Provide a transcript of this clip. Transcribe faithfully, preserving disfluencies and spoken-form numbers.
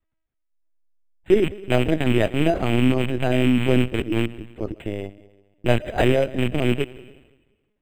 Sí, la otra candidatura aún no se sabe en buen término porque las áreas en este momento